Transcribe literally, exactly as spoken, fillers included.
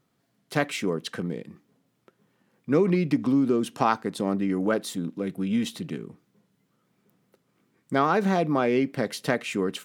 tech shorts come in. No need to glue those pockets onto your wetsuit like we used to do. Now, I've had my Apex tech shorts